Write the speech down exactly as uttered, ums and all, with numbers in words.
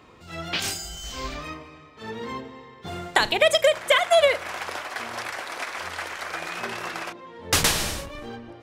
武田塾チャンネル。